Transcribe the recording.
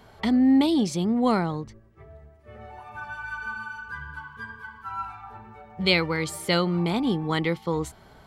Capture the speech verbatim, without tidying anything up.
Amazing world! There were so many wonderful